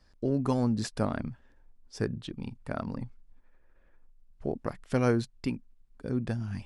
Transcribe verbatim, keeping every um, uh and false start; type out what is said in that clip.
"All gone this time," said Jimmy calmly. "Poor black fellows think go die."